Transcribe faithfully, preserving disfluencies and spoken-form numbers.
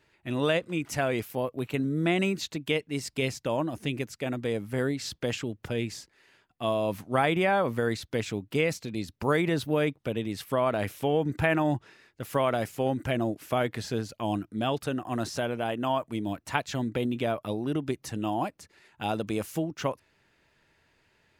And let me tell you, if we can manage to get this guest on, I think it's going to be a very special piece of radio, a very special guest. It is Breeders' Week, but it is Friday Form Panel. The Friday Form Panel focuses on Melton on a Saturday night. We might touch on Bendigo a little bit tonight. Uh, there'll be a full trot.